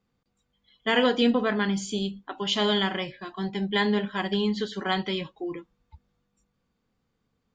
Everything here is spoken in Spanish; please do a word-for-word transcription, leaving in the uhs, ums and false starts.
Largo tiempo permanecí, apoyado en la reja, contemplando el jardín susurrante y oscuro.